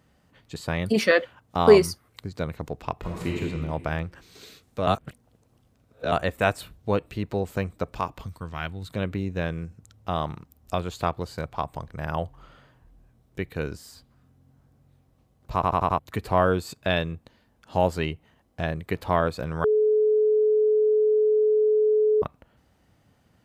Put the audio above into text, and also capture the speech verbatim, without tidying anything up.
Just saying. He should. Um, Please. He's done a couple pop punk features and they all bang. But uh, if that's what people think the pop punk revival is going to be, then um, I'll just stop listening to pop punk now, because pop guitars and Halsey and guitars and